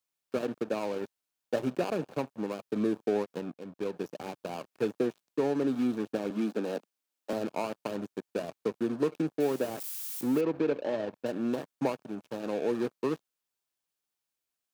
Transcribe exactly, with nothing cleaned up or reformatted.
striking for dollars, that he got uncomfortable enough to move forward and, and build this app out, because there's so many users now using it and are finding success. So if you're looking for that little bit of edge, that next marketing channel, or your first